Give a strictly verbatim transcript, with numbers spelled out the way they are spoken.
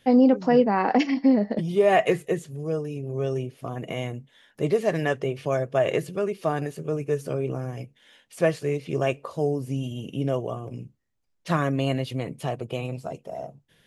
I need to play that. Yeah, it's it's really, really fun. And they just had an update for it, but it's really fun. It's a really good storyline, especially if you like cozy, you know, um, time management type of games like that.